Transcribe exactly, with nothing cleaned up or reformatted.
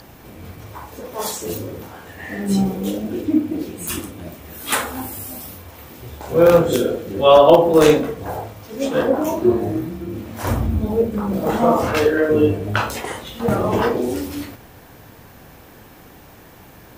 Well, well, hopefully. Early.